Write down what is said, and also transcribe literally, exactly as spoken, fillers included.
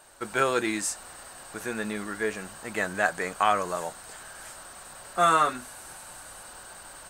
abilities within the new revision. Again, that being auto level. Um,